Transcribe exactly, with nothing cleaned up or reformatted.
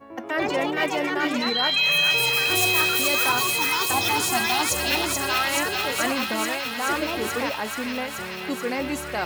आता ज्यांना ज्यांना निराश येता ताका सदांच एक गाय आणि धवे लांब खेकडी आशिल्ले सुकणें दिसता.